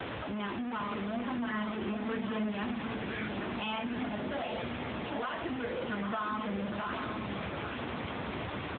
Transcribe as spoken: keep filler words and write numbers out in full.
Now, we're somewhere in Virginia, and lots of groups are involved in the fight.